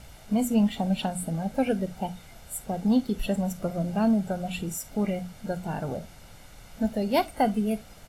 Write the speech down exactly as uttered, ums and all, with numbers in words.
My zwiększamy szanse na to, żeby te składniki przez nas pożądane do naszej skóry dotarły. No to jak ta dieta